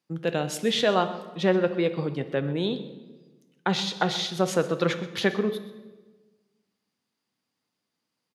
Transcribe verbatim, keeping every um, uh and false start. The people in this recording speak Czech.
teda slyšela, že je to takový jako hodně temný, až, až zase to trošku překrut,